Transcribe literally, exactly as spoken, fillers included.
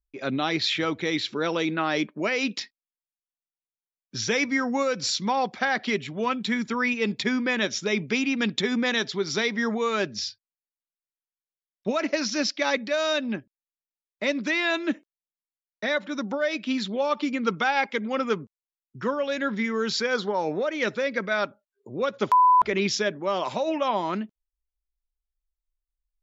a nice showcase for L A Knight. Wait. Xavier Woods, small package, one, two, three in two minutes. They beat him in two minutes with Xavier Woods. What has this guy done? And then, after the break, he's walking in the back, and one of the girl interviewers says, well, what do you think about what the f***? And he said, well, hold on.